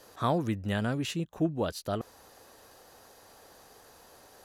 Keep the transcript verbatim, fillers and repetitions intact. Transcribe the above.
हांव विज्ञानाविशीं खूब वाचतालों